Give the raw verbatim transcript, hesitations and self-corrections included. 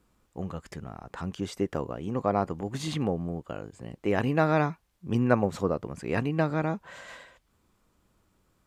音楽っていうのは探求していった方がいいのかなと僕自身も思うからですね。で、やりながら、みんなもそうだと思うんですけど、やりながら